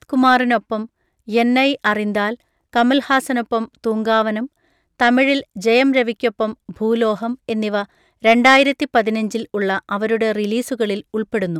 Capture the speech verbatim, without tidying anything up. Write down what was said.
കുമാറിനൊപ്പം യെന്നൈ അറിന്താൽ, കമൽഹാസനൊപ്പം തൂങ്കാവനം, തമിഴിൽ ജയം രവിക്കൊപ്പം ഭൂലോഹം എന്നിവ രണ്ടായിരത്തിപതിനഞ്ചിൽ ഉള്ള അവരുടെ റിലീസുകളിൽ ഉൾപ്പെടുന്നു.